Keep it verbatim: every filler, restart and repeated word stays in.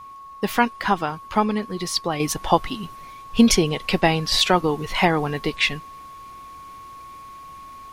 The front cover prominently displays a poppy, hinting at Cobain's struggle with heroin addiction.